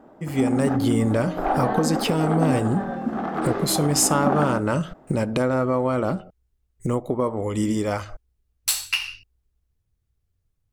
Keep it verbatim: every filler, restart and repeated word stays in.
Olivia Nagginda akoze ky'amaanyi okusomesa abaana naddala abawala n'okubabuulirira.